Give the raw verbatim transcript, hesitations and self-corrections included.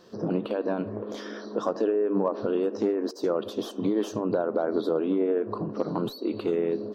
کردن به خاطر موفقیت بسیار چشمگیرشون در برگزاری کنفرانسی که